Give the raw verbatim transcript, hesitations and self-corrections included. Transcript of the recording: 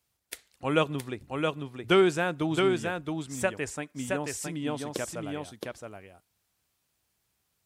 On l'a renouvelé. On l'a renouvelé. Deux ans, douze millions. Deux ans, douze millions. sept et cinq millions, six millions sur le cap salarial.